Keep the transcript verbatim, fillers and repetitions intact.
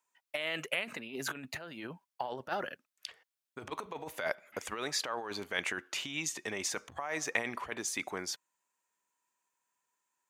and Anthony is going to tell you all about it. The Book of Boba Fett, a thrilling Star Wars adventure teased in a surprise end credit sequence